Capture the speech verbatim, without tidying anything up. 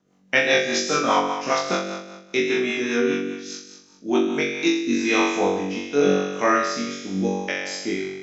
An existence of trusted intermediaries would make it easier for digital currencies to work at scale.